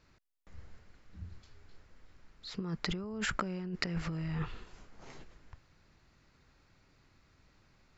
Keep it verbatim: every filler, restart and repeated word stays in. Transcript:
смотрешка нтв